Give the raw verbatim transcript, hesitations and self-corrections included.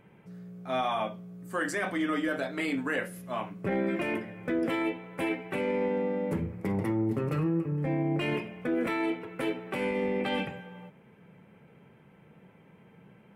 Uh, for example, you know, you have that main riff. Um,